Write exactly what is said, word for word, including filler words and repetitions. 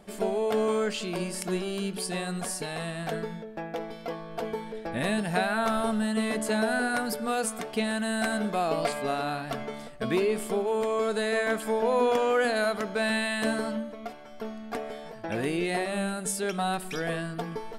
before she sleeps in the sand? And how many times must the cannonballs fly before they're forever banned? The answer, my friend,